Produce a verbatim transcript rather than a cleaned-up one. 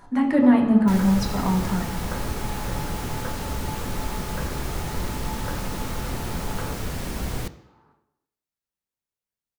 That good night in the garden was for all time.